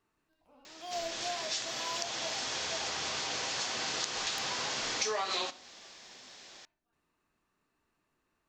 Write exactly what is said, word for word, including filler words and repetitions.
Geronimo.